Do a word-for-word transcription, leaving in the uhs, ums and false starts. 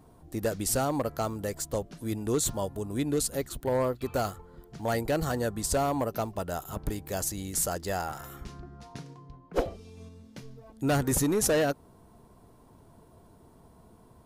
Tidak bisa merekam desktop Windows maupun Windows Explorer kita, melainkan hanya bisa merekam pada aplikasi saja. Nah, di sini saya